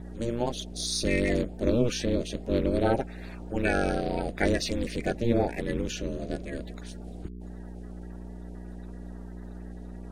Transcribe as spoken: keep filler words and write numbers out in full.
vimos se produce o se puede lograr una caída significativa en el uso de antibióticos.